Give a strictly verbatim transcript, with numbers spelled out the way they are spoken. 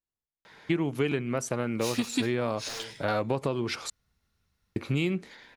هيرو فيلن مثلا اللي هو شخصيه آه، بطل وشخصيه اتنين